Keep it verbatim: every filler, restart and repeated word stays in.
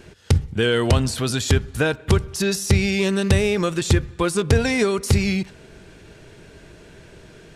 There once was a ship that put to sea, and the name of the ship was the Billy O T.